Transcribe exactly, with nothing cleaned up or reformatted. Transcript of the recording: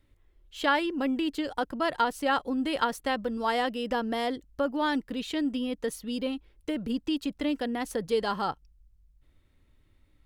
शाही मंडी च अकबर आसेआ उं'दे आस्तै बनोआया गेदा मैह्‌ल भगवान कृश्ण दियें तस्वीरें ते भित्तिचित्रें कन्नै सज्जे दा हा।